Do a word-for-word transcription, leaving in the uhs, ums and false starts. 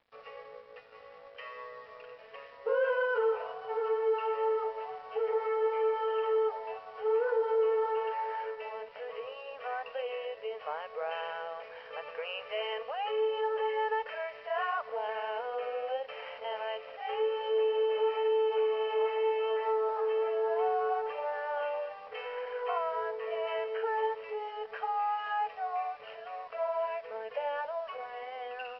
My brow, I screamed and wailed and I cursed out loud, and I sailed clouds on ten crested cardinals to guard my battleground.